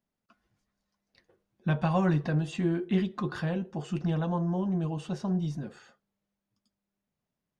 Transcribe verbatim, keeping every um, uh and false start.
La parole est à Monsieur Éric Coquerel, pour soutenir l'amendement numéro soixante-dix-neuf.